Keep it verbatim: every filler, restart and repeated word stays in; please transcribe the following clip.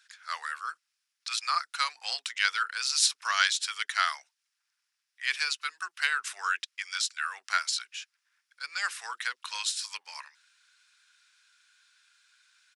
however, does not come altogether as a surprise to the cow. It has been prepared for it in this narrow passage, and therefore kept close to the bottom.